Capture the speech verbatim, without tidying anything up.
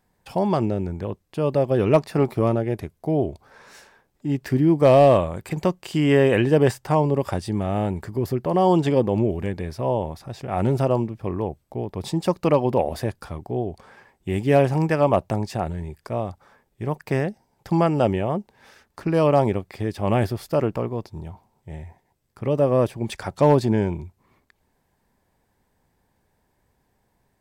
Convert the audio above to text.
처음 만났는데 어쩌다가 연락처를 교환하게 됐고 이 드류가 켄터키의 엘리자베스 타운으로 가지만 그곳을 떠나온 지가 너무 오래돼서 사실 아는 사람도 별로 없고 또 친척들하고도 어색하고 얘기할 상대가 마땅치 않으니까 이렇게 틈만 나면 클레어랑 이렇게 전화해서 수다를 떨거든요. 예. 그러다가 조금씩 가까워지는